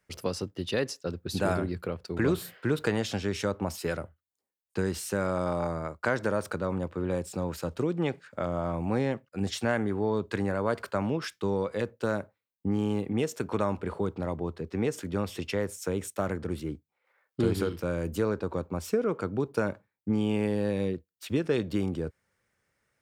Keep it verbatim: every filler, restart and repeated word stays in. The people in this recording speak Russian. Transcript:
Что вас отличается, да, допустим, да. от других крафтовых плюс, бар? Плюс, конечно же, еще атмосфера. То есть э, каждый раз, когда у меня появляется новый сотрудник, э, мы начинаем его тренировать к тому, что это не место, куда он приходит на работу, это место, где он встречает своих старых друзей. То mm-hmm. есть вот, э, делает такую атмосферу, как будто не тебе дают деньги,